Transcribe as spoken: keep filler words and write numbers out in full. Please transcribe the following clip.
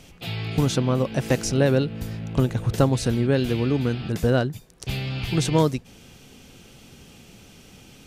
uno llamado F X Level, con el que ajustamos el nivel de volumen del pedal, uno llamado